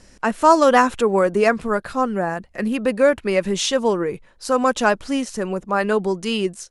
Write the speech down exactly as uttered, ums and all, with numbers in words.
I followed afterward the Emperor Conrad, and he begirt me of his chivalry, so much I pleased him with my noble deeds.